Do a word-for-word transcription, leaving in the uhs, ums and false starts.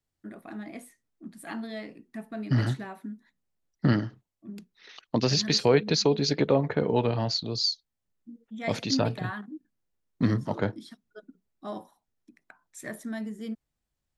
und auf einmal esse. Und das andere darf bei mir im mhm. Bett schlafen. Mhm. Und, und das ist bis heute so, dieser Gedanke, oder hast du das ja, auf die Seite? Ja, ich bin vegan. Mhm, okay. Also ich habe auch das erste Mal gesehen,